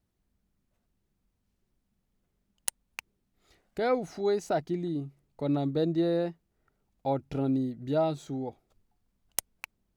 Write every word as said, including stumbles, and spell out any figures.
Keu fue sakili kona bendiye otroni biasuo.